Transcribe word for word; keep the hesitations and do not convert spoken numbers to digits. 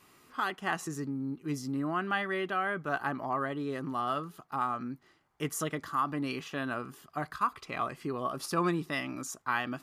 podcast is a, is new on my radar, but I'm already in love. Um, it's like a combination of a cocktail, if you will, of so many things I'm a